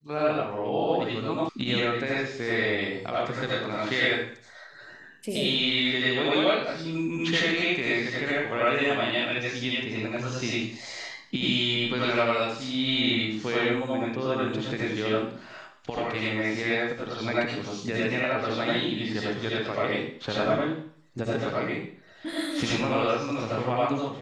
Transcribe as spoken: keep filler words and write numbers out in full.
la, la robó y, ¿no? Y ahorita, este, ahorita se reconociera. Sí. Y le llegó igual así un cheque que se quería cobrar el día de mañana, el día siguiente, una cosa así. Y pues la verdad sí fue un momento de mucha tensión porque me decía esta persona que pues, ya tenía la persona ahí y dice, pues yo te pagué, o sea, dámelo, ya te pagué. Si no me lo das, no me estás robando.